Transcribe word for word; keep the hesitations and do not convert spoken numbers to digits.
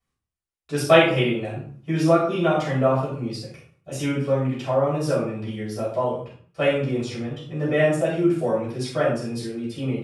Despite hating them, he was luckily not turned off of music, as he would learn guitar on his own in the years that followed, playing the instrument in the bands that he would form with his friends in his early teenage